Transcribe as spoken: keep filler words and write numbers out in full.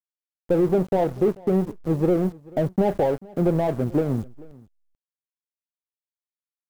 The reason for this change is rain and snowfall in the northern plains.